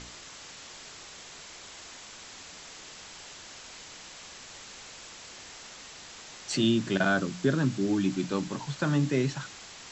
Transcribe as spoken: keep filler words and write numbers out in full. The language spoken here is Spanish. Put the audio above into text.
Sí, claro, pierden público y todo, por justamente esas